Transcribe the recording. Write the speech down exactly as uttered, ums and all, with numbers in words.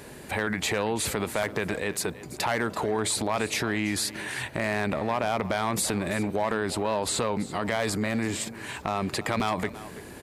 Heritage Hills for the fact that it's a tighter course, a lot of trees, and a lot of out of bounds and, and water as well. So our guys managed um, to come out